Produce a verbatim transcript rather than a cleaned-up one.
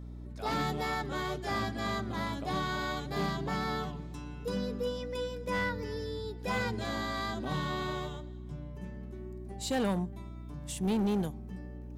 Dynamo, dynamo, dynamo. דידי מדרי דנמה. שלום, שמי נינו.